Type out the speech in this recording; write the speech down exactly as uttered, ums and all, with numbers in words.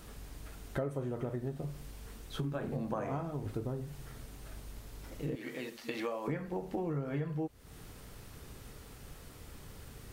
Cal faci la clarineta? Son pai. Un pai. Ah, vostè pai. He jugado bien poco, bien poco.